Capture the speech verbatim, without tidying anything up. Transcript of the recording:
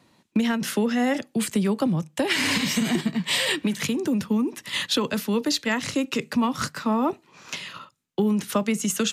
Wir haben vorher auf der Yogamatte mit Kind und Hund schon eine Vorbesprechung gemacht. Und Fabi, es ist so